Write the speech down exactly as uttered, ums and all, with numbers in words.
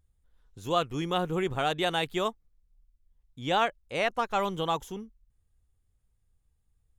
যোৱা দুই মাহ ধৰি ভাড়া দিয়া নাই কিয়? ইয়াৰ এটা কাৰণ জনাওকচোন।